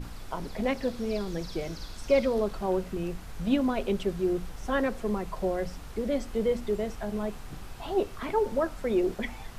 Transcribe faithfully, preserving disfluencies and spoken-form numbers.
um, connect with me on LinkedIn, schedule a call with me, view my interview, sign up for my course, do this, do this, do this. I'm like, hey, I don't work for you.